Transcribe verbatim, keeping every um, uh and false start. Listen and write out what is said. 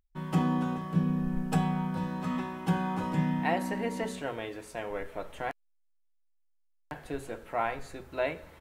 As his instrument is the same way for track to surprise to play.